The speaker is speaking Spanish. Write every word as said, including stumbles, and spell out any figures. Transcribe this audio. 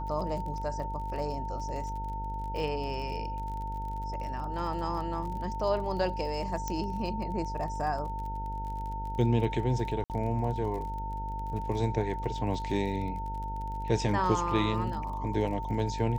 a todos les gusta hacer cosplay, entonces eh, sí, no, no, no, no, no es todo el mundo el que ves así disfrazado. Pues mira que pensé que era como mayor el porcentaje de personas que, que hacían no, cosplay en, no. cuando iban a convenciones.